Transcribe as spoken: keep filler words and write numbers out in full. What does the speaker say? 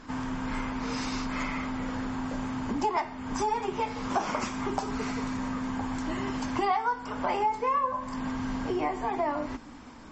Grazie dikit. Kayak lo iya dong. Iya sadar.